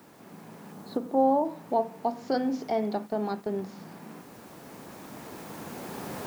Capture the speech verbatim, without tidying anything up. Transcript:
Super Watsons and Doctor Martens